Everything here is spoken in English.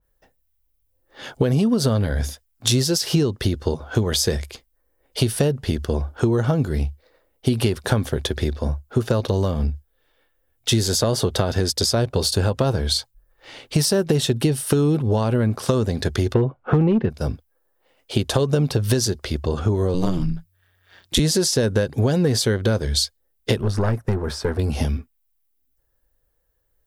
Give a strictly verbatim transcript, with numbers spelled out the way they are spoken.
When he was on earth, Jesus healed people who were sick. He fed people who were hungry. He gave comfort to people who felt alone. Jesus also taught his disciples to help others. He said they should give food, water, and clothing to people who needed them. He told them to visit people who were alone. Jesus said that when they served others, it was like they were serving him.